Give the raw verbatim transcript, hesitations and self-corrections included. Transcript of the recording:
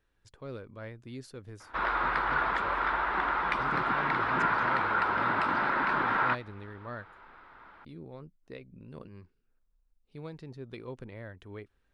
his toilet by the use of his implied in the remark, "You won't take nothing." He went into the open air to wait